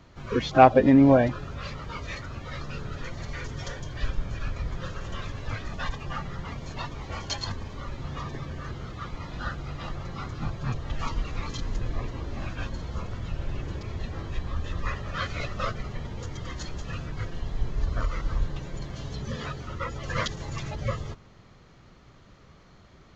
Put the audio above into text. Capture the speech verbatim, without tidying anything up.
or stop it in any way.